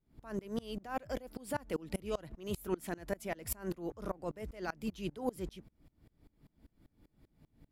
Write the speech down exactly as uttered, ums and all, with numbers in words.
pandemiei, dar refuzate ulterior. Ministrul Sănătății Alexandru Rogobete la Digi douăzeci